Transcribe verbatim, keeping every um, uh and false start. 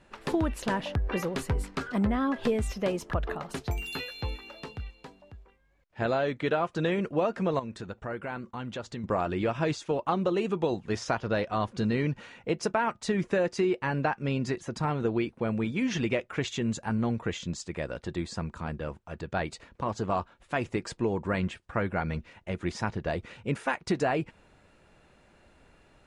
forward slash resources. And now here's today's podcast. Hello, good afternoon. Welcome along to the programme. I'm Justin Brierley, your host for Unbelievable this Saturday afternoon. It's about two thirty, and that means it's the time of the week when we usually get Christians and non-Christians together to do some kind of a debate, part of our Faith Explored range of programming every Saturday. In fact, today